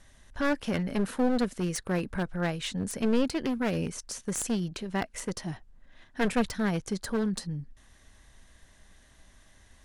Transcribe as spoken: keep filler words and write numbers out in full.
Perkin, informed of these great preparations, immediately raised the siege of Exeter, and retired to Taunton.